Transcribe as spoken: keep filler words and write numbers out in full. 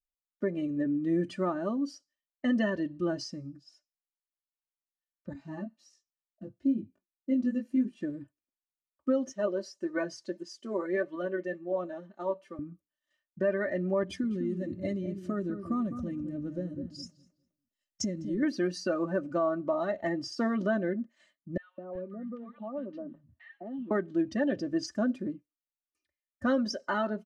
bringing them new trials and added blessings. Perhaps a peep into the future will tell us the rest of the story of Leonard and Juana Outram, better and more truly than any further chronicling of events. Ten years or so have gone by, and Sir Leonard, now a member of Parliament and Lord Lieutenant of his country, comes out of